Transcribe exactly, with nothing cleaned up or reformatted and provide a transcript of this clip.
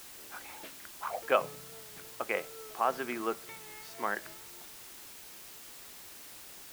Okay, go. Okay, pause if you look smart.